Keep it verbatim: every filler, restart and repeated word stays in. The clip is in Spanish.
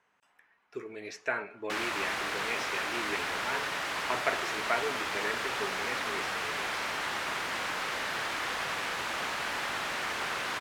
Turkmenistán, Bolivia, Indonesia, Libia y Omán han participado en diferentes reuniones administrativas.